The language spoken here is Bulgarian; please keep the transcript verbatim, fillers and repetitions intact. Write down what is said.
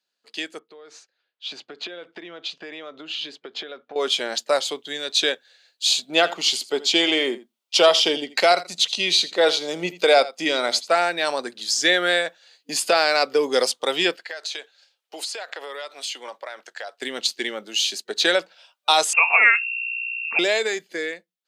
кета, т.е. ще спечелят трима-четирима души, ще спечелят повече неща, защото иначе някой ще спечели чаша или картички, ще каже, не ми трябва тия неща, няма да ги вземе и става една дълга разправия, така че по всяка вероятност ще го направим така. Трима-четирима души ще спечелят. А с... гледайте